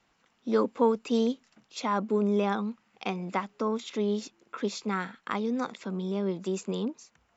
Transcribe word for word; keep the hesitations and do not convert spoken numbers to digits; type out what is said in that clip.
Yo Po Tee, Chia Boon Leong and Dato Sri Krishna Are YOU not familiar with These Names